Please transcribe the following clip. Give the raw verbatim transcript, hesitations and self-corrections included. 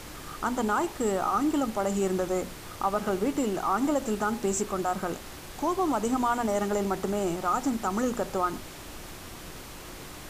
அந்த நாய்க்கு ஆங்கிலம் பழகி இருந்தது. அவர்கள் வீட்டில் ஆங்கிலத்தில் தான் பேசிக்கொண்டார்கள். கோபம் அதிகமான நேரங்களில் மட்டுமே ராஜன் தமிழில் கத்துவான்.